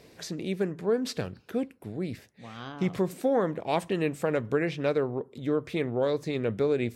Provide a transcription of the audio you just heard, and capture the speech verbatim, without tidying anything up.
and even brimstone. Good grief. Wow. He performed often in front of British and other European royalty and nobility